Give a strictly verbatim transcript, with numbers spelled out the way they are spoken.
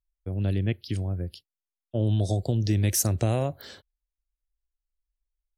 on a les mecs qui vont avec. On rencontre des mecs sympas.